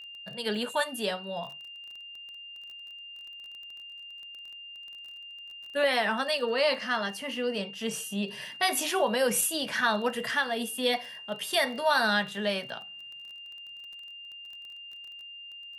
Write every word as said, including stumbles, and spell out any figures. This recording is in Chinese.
那个离婚节目。对，然后那个我也看了，确实有点窒息，但其实我没有细看，我只看了一些呃片段啊之类的。